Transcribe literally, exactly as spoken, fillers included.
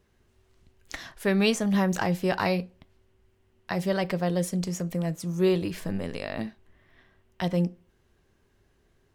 For me, sometimes I feel I I feel like if I listen to something that's really familiar, I think